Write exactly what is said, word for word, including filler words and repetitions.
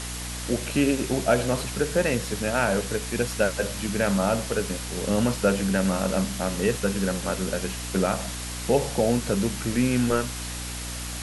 o que o- as nossas preferências, né? Ah, eu prefiro a cidade de Gramado, por exemplo. Eu amo a cidade de Gramado, a- amei a cidade de Gramado, às vezes que fui lá, por conta do clima,